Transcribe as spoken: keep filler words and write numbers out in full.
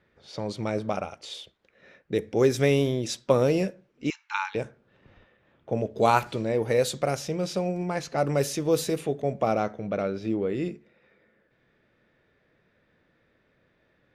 são os mais baratos. Depois vem Espanha e Itália como quarto, né? O resto para cima são mais caros, mas se você for comparar com o Brasil aí,